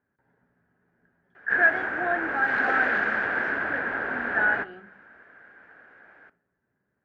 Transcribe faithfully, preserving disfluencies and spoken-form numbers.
Credit won by Bonnie.